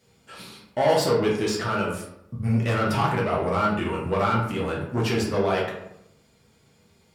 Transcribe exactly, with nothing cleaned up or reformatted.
Also with this kind of, and I'm talking about what I'm doing, what I'm feeling, which is the like,